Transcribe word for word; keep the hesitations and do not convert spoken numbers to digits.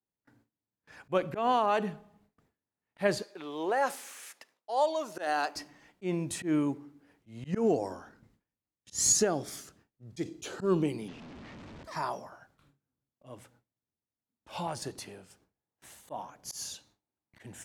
But God has left all of that into your self-determining power of positive thoughts,